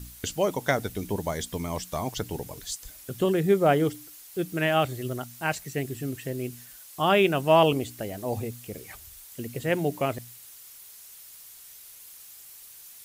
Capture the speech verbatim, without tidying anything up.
Voiko käytetyn turvaistuimen ostaa? Onko se turvallista? No, tuo oli hyvä just. Nyt menee aasinsiltana äskeiseen kysymykseen, niin aina valmistajan ohjekirja. Eli sen mukaan se